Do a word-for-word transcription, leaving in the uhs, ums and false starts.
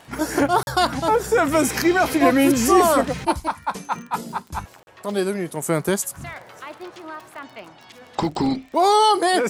Ah, c'est un face screamer, tu lui as mis une gifle. Attendez deux minutes, on fait un test. Coucou. Oh, mais